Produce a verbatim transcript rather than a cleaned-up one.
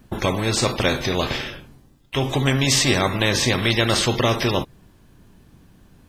pa mu je zapretila. Tokom emisije Amnezija Miljana se obratila